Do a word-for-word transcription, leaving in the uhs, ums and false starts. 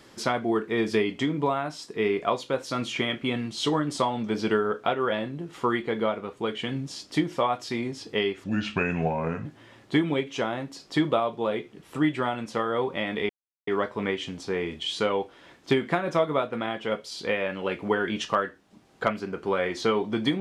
Sideboard is a Dune Blast, a Elspeth Sun's Champion, Sorin Solemn Visitor, Utter End, Pharika God of Afflictions, two Thoughtseize, a Fleecebane Line, Doom Wake Giant, two Bowblight, three Drown in Sorrow, and a, a Reclamation Sage. So to kind of talk about the matchups and like where each card comes into play. So the Doom